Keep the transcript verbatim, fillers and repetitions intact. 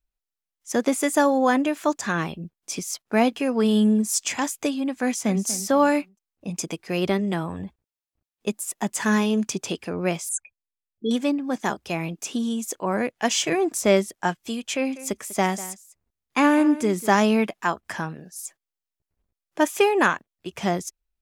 So this is a wonderful time to spread your wings, trust the universe, and soar into the great unknown. It's a time to take a risk, even without guarantees or assurances of future success and desired outcomes. But fear not, because